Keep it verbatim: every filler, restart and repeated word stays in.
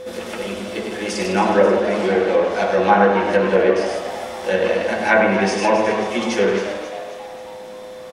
decrease in number of anger or abnormality in terms of its uh, having this morphic feature